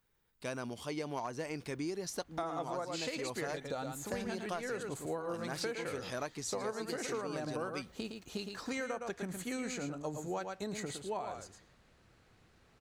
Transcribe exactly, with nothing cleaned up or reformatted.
كان مخيم عزاء كبير يستقبل المعزين في وفاة فهمي قاسم الناشئ في الحراك السياسي السوري الجنوبي.